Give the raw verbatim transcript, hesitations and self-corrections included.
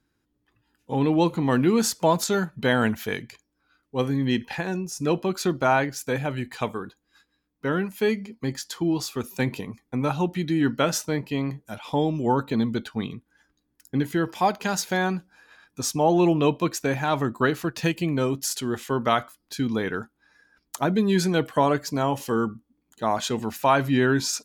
I want to welcome our newest sponsor, Baron Fig. Whether you need pens, notebooks, or bags, they have you covered. Baron Fig makes tools for thinking, and they'll help you do your best thinking at home, work, and in between. And if you're a podcast fan, the small little notebooks they have are great for taking notes to refer back to later. I've been using their products now for, gosh, over five years,